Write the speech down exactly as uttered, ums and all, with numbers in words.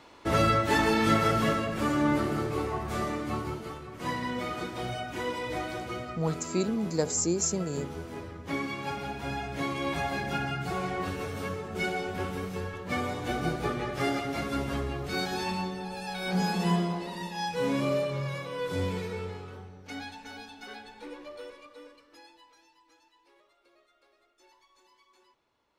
Мультфильм для всей семьи.